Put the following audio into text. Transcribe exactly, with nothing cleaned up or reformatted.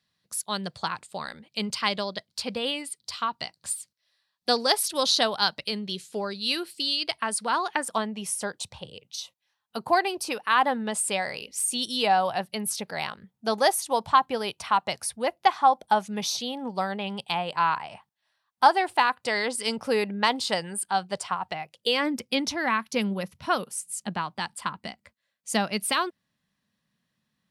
on the platform entitled Today's Topics. The list will show up in the For You feed as well as on the search page. According to Adam Mosseri, C E O of Instagram, the list will populate topics with the help of machine learning A I. Other factors include mentions of the topic and interacting with posts about that topic. So it sounds